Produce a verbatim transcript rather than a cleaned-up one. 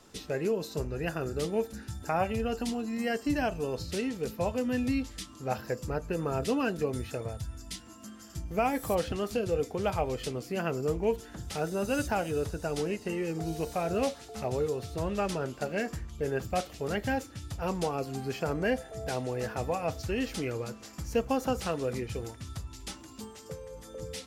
کشوری استانداری همدان گفت تغییرات مدیریتی در راستای وفاق ملی و خدمت به مردم انجام می شود. و کارشناس اداره کل هواشناسی همدان گفت از نظر تغییرات دمایی طی امروز و فردا هوای استان و منطقه به نسبت خنک است، اما از روز شنبه دمای هوا افزایش می‌یابد. سپاس از همراهی شما.